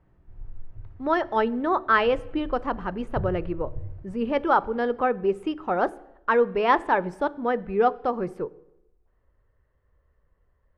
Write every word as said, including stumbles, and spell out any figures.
মই অন্য I S পিৰ কথা ভাবি চাব লাগিব যিহেতু আপোনালোকৰ বেছি খৰচ আৰু বেয়া ছাৰ্ভিছত মই বিৰক্ত হৈছোঁ।